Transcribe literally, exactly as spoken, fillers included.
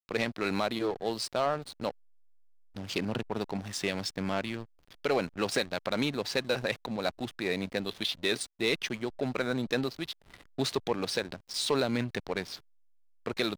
Por ejemplo, el Mario All Stars, no, no, no recuerdo cómo se llama este Mario. Pero bueno, los Zelda, para mí los Zelda es como la cúspide de Nintendo Switch. De, de hecho, yo compré la Nintendo Switch justo por los Zelda, solamente por eso. Porque lo,